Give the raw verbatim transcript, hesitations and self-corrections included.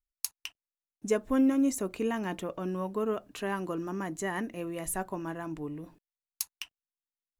Japuonj nonyiso kila ng'ato onuo goro triangle ma majan e wi asako marambulu.